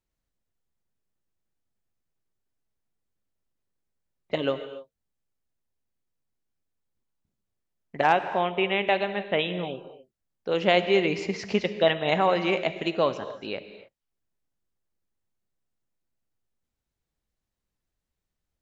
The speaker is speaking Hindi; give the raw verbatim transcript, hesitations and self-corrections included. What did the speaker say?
चलो, डार्क कॉन्टिनेंट अगर मैं सही हूं तो शायद ये रेसिस के चक्कर में है और ये अफ्रीका हो सकती है।